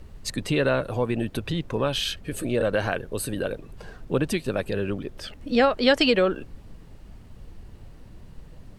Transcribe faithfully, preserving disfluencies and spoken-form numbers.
Diskutera, har vi en utopi på Mars? Hur fungerar det här? Och så vidare. Och det tyckte jag verkade roligt. Ja, jag tycker då